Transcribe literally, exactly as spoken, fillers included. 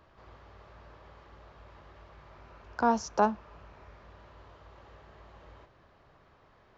каста